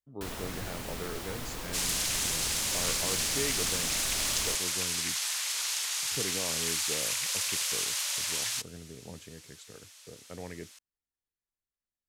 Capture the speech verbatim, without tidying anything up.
we're going to have other events, and you know, our our big event that we're going to be putting on is uh, a Kickstarter as well. We're going to be launching a Kickstarter, but I don't want to get